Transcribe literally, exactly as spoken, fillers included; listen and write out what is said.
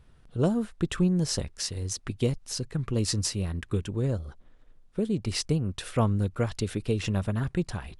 Love between the sexes begets a complacency and goodwill, very distinct from the gratification of an appetite